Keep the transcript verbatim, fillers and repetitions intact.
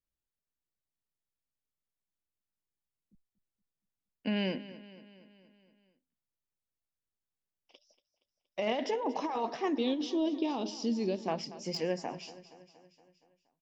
嗯，哎，这么快？我看别人说要十几个小时、几十个小时。